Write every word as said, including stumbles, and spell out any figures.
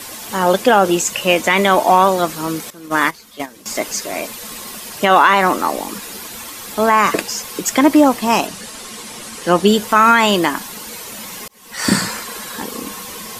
Wow, look at all these kids. I know all of them from last year in sixth grade. Yo, I don't know them. Relax. It's gonna be okay. You'll be fine.